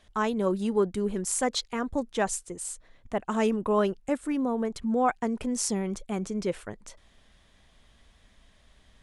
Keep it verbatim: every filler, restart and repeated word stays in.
I know you will do him such ample justice that I am growing every moment more unconcerned and indifferent.